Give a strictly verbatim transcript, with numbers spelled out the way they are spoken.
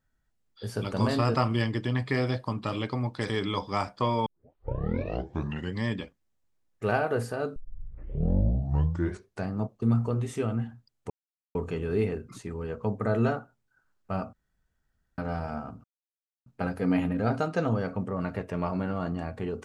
La cosa Exactamente. también que tienes que descontarle como que los gastos tener en ella. Claro, exacto. Que está en óptimas condiciones, porque yo dije, si voy a comprarla pa- para, para que me genere bastante, no voy a comprar una que esté más o menos dañada que yo